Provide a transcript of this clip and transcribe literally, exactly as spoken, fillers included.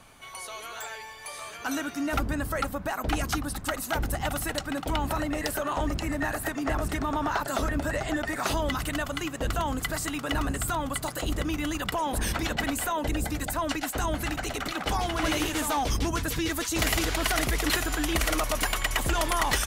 I lyrically never been afraid of a battle. B I G was the greatest rapper to ever sit up in the throne. Finally made it, so the only thing that matters to me now is get my mama out the hood and put her in a bigger home. I can never leave it alone, especially when I'm in the zone. Was taught to eat the meat and leave the bones. Beat up in these songs, give these feet a tone, beat the stones. Anything can beat a bone when they hit his own. Move with the speed of a cheetah, speed up on Sonic victims, just to believe them up. I flow them all.